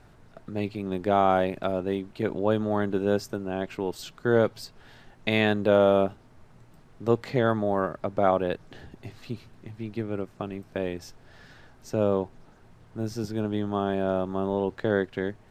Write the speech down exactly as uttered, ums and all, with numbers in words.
making the guy. Uh, they get way more into this than the actual scripts, and uh, they'll care more about it if you if you give it a funny face. So this is going to be my uh, my little character,